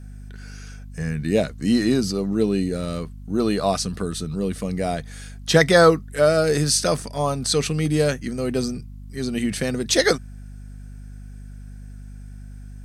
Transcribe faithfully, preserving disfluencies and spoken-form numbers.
And yeah, he is a really, uh, really awesome person, really fun guy. Check out uh, his stuff on social media, even though he doesn't, he isn't a huge fan of it. Check out